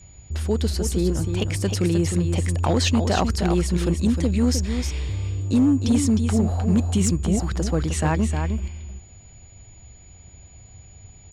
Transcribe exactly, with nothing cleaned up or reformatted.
Fotos zu sehen und Texte zu lesen, Textausschnitte auch zu lesen von Interviews in diesem Buch, mit diesem Buch, das wollte ich sagen.